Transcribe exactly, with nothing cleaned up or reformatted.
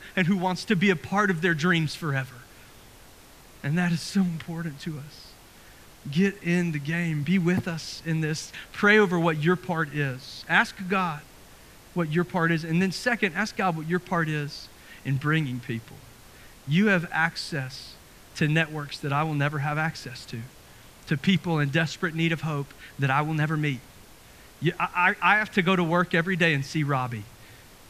and who wants to be a part of their dreams forever. And that is so important to us. Get in the game. Be with us in this. Pray over what your part is. Ask God what your part is. And then second, ask God what your part is in bringing people. You have access to networks that I will never have access to, to people in desperate need of hope that I will never meet. You, I, I have to go to work every day and see Robbie.